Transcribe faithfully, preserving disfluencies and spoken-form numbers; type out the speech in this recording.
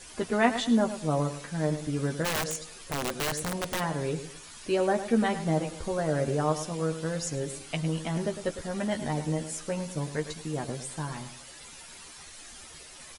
The directional flow of current be reversed by reversing the battery. The electromagnetic polarity also reverses, and the end of the permanent magnet swings over to the other side.